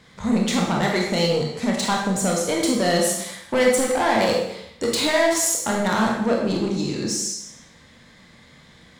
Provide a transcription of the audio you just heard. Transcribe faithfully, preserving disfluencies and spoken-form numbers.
pointing Trump on everything, kind of talk themselves into this, where it's like, all right, the tariffs are not what we would use.